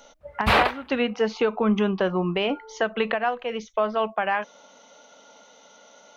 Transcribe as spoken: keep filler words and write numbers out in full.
En cas d'utilització conjunta d'un bé, s'aplicarà el que disposa el paràgraf